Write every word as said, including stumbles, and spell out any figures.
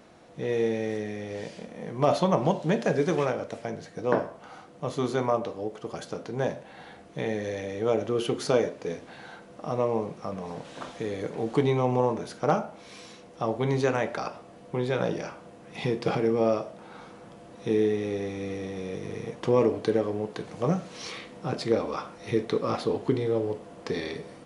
えー、まあそんなもめったに出てこないが高いんですけど、まあ、数千万とか億とかしたってね、えー、いわゆる動植綵ってあのあの、えー、お国のものですから、あお国じゃないかお国じゃないやえっ、ー、とあれは、えー、とあるお寺が持ってるのかな、あ違うわえっ、ー、とあそうお国が持って